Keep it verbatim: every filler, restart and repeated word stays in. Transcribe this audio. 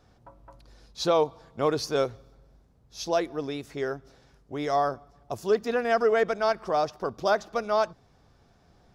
So notice the slight relief here. We are afflicted in every way but not crushed, perplexed but not